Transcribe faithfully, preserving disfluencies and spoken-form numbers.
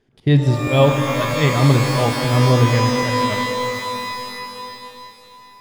kids as well. Like, hey, I'm an adult and I'm really gonna